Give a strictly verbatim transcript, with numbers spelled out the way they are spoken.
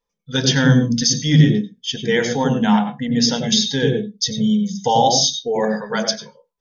The term disputed should therefore not be misunderstood to mean false or heretical.